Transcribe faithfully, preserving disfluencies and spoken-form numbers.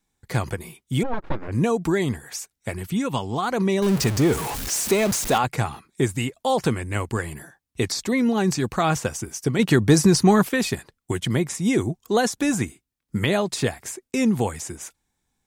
Company. You are no-brainers. And if you have a lot of mailing to do, Stamps dot com is the ultimate no-brainer. It streamlines your processes to make your business more efficient, which makes you less busy. Mail checks, invoices,